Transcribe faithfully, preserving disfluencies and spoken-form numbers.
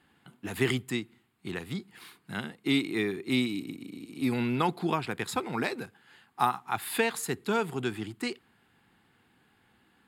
la vérité et la vie, hein, et, et, et on encourage la personne, on l'aide à, à faire cette œuvre de vérité.